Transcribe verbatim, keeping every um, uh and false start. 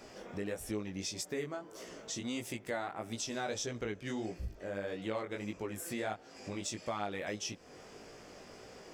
delle azioni di sistema, significa avvicinare sempre più eh, gli organi di polizia municipale ai cittadini,